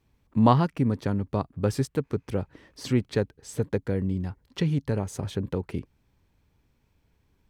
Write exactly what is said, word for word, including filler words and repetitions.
ꯃꯍꯥꯛꯀꯤ ꯃꯆꯥꯅꯨꯄꯥ ꯚꯁꯤꯁꯊꯄꯨꯇ꯭ꯔ ꯁ꯭ꯔꯤ ꯆꯙ ꯁꯇꯀꯔꯅꯤꯅ ꯆꯍꯤ ꯇꯔꯥ ꯁꯥꯁꯟ ꯇꯧꯈꯤ꯫